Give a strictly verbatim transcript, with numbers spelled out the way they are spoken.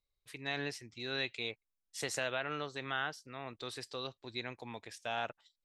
final en el sentido de que se salvaron los demás, ¿no? Entonces todos pudieron como que estar